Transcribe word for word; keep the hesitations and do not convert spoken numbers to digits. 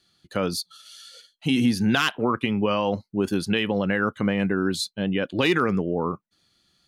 because he, he's not working well with his naval and air commanders. And yet later in the war,